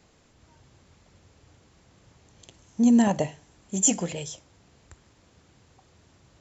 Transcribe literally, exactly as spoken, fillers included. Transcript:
не надо иди гуляй